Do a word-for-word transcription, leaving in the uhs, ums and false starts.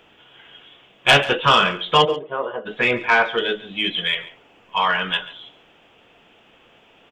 At the time, Stallman's account had the same password as his username, R M S.